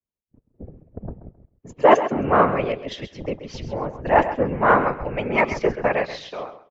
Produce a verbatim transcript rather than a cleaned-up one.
Здравствуй, мама, я пишу тебе письмо. Здравствуй, мама, у меня все хорошо.